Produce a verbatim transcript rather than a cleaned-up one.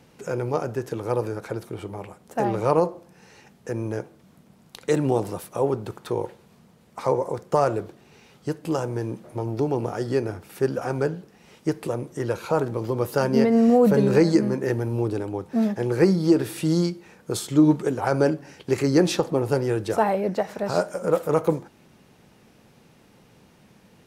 أنا ما أديت الغرض إذا خليت كل شيء مرة. الغرض أن الموظف أو الدكتور أو الطالب يطلع من منظومة معينة في العمل، يطلع إلى خارج منظومة ثانية، من مود فنغير من إيه من مود إلى مود، نغير في أسلوب العمل لكي ينشط مرة ثانية يرجع. صحيح، يرجع فريش. رقم